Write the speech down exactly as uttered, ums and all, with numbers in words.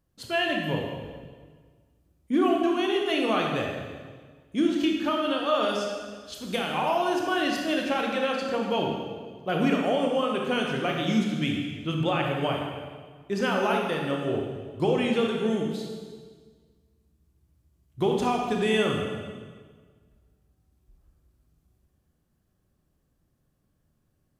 Hispanic vote. You don't do anything like that. You just keep coming to us, got all this money to spend to try to get us to come vote. Like we the only one in the country, like it used to be, just black and white. It's not like that no more. Go to these other groups. Go talk to them.